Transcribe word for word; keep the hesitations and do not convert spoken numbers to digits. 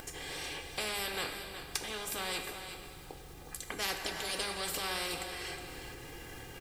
And he was like, that the brother was like,